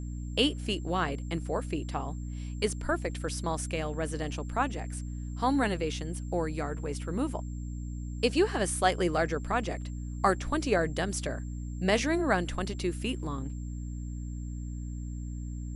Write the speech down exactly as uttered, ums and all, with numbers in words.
eight feet wide and four feet tall, is perfect for small-scale residential projects, home renovations, or yard waste removal. If you have a slightly larger project, our twenty-yard dumpster, measuring around twenty-two feet long,